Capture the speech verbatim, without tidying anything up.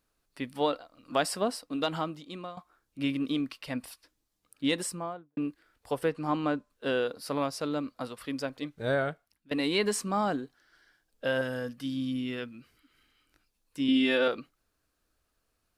Wir wollen, weißt du was? Und dann haben die immer gegen ihn gekämpft. Jedes Mal, wenn Prophet Muhammad, äh, sallallahu alaihi wasallam, also Frieden sei mit ihm, ja, ja. wenn er jedes Mal äh, die, die, äh,